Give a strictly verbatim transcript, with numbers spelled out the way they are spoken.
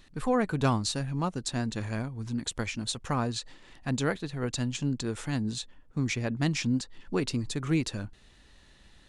Before I could answer, her mother turned to her with an expression of surprise, and directed her attention to the friends whom she had mentioned, waiting to greet her.